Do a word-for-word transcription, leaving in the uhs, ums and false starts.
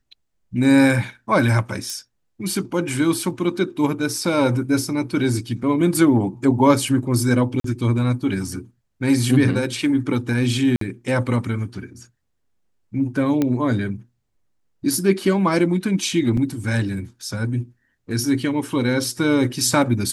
Né? Olha, rapaz, você pode ver, eu sou protetor dessa, dessa natureza aqui. Pelo menos eu, eu gosto de me considerar o protetor da natureza. Mas de Uhum. verdade, quem me protege é a própria natureza. Então, olha, isso daqui é uma área muito antiga, muito velha, sabe? Essa daqui é uma floresta que sabe das